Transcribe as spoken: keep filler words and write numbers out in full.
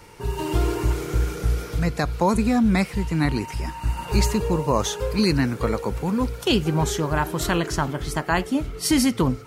Με τα πόδια μέχρι την αλήθεια. Η στιχουργός Λίνα Νικολακοπούλου και η δημοσιογράφος Αλεξάνδρα Χριστακάκη συζητούν